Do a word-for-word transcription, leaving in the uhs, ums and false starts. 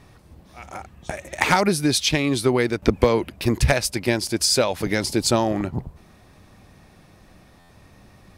Uh, how does this change the way that the boat can test against itself, against its own